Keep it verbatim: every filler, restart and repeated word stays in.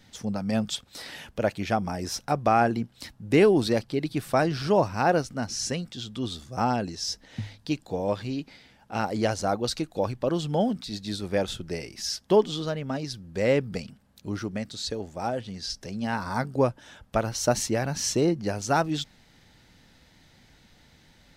os fundamentos para que jamais abale. Deus é aquele que faz jorrar as nascentes dos vales, que corre ah, e as águas que correm para os montes, diz o verso dez. Todos os animais bebem. Os jumentos selvagens têm a água para saciar a sede. As aves